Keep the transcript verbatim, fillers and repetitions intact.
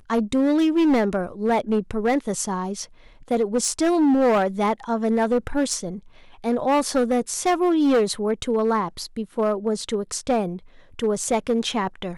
I duly remember, let me parenthesize, that it was still more that of another person, and also that several years were to elapse before it was to extend to a second chapter.